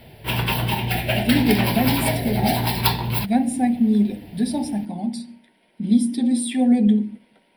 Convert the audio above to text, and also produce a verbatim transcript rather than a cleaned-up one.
Rue de la Balustrierie, vingt-cinq mille deux cent cinquante L'Isle-sur-le-Doubs